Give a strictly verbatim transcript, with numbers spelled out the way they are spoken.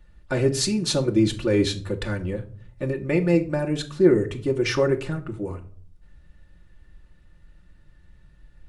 I had seen some of these plays in Catania, and it may make matters clearer to give a short account of one.